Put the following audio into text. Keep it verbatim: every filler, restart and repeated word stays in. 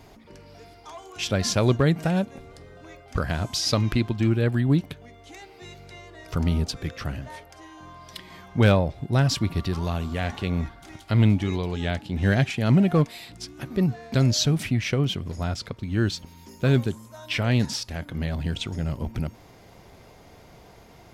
Should I celebrate that? Perhaps. Some people do it every week. For me, it's a big triumph. Well, last week I did a lot of yakking. I'm going to do a little yakking here. Actually, I'm going to go... I've been done so few shows over the last couple of years that I have the giant stack of mail here, so we're going to open up